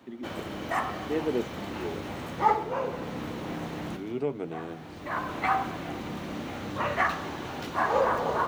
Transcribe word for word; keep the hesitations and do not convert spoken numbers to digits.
이렇게 얘들을 이러면은